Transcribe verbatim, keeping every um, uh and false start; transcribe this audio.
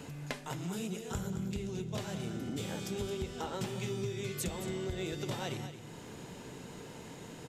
А мы не ангелы, парень, нет, мы не ангелы, темные твари.